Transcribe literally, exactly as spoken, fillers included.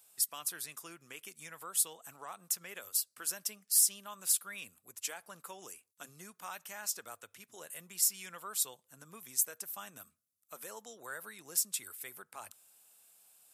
Sponsors include Make It Universal and Rotten Tomatoes, presenting Scene on the Screen with Jacqueline Coley, a new podcast about the people at N B C Universal and the movies that define them. Available wherever you listen to your favorite podcast.